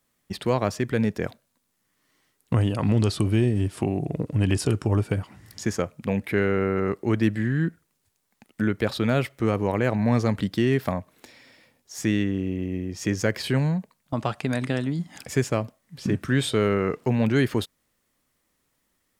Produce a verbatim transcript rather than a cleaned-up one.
Histoire assez planétaire. Oui, il y a un monde à sauver et faut... on est les seuls pour le faire. C'est ça. Donc euh, au début, le personnage peut avoir l'air moins impliqué, enfin, ses... ses actions... Embarqué malgré lui. C'est ça. C'est mmh. plus, euh, oh mon Dieu, il faut